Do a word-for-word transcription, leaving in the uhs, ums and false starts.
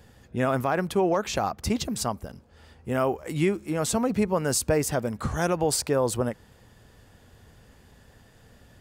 You know, invite them to a workshop, teach them something. You know, you, you know, so many people in this space have incredible skills when it